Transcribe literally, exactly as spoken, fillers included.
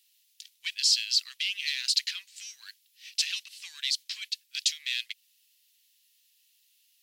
Witnesses are being asked to come forward to help authorities put the two men